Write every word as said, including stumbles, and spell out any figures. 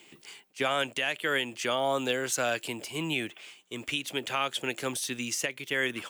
John Decker and John, there's uh, continued impeachment talks when it comes to the Secretary of the